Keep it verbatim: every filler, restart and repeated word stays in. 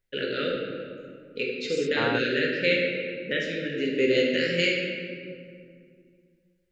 लगाओ। एक छोटा स्टार्ट। बालक है, दसवीं मंजिल पे रहता है।